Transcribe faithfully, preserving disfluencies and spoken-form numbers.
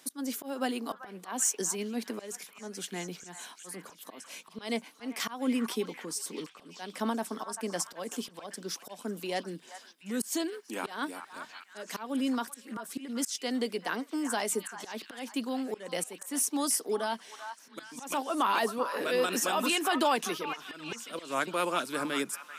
muss man sich vorher überlegen, ob man das sehen möchte, weil das kriegt man so schnell nicht mehr aus dem Kopf raus. Ich meine, wenn Caroline Kebekus zu uns kommt, dann kann man davon ausgehen, dass deutliche Worte gesprochen werden müssen. Ja, ja. Ja, ja. Caroline macht sich über viele Missstände Gedanken, sei es jetzt die Gleichberechtigung oder der Sexismus oder was auch immer. Also äh, man, man, ist man auf muss, jeden Fall deutlich immer. Man muss aber sagen, Barbara, also wir haben ja jetzt